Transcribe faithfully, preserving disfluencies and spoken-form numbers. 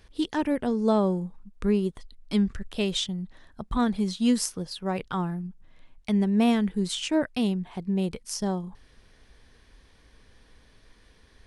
He uttered a low, breathed imprecation upon his useless right arm, and the man whose sure aim had made it so.